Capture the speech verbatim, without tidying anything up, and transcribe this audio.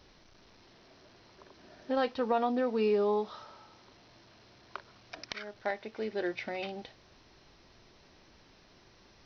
They like to run on their wheel. They're practically litter trained.